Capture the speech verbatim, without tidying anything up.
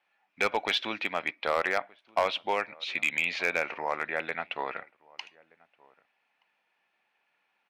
Dopo quest'ultima vittoria, Osborne si dimise dal ruolo di allenatore.